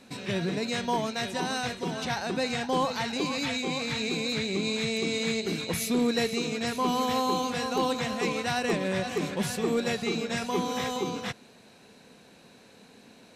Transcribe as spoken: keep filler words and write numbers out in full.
قبله ما نجف کعبه ما علی اصول دین ما ولای حیدره اصول دین ما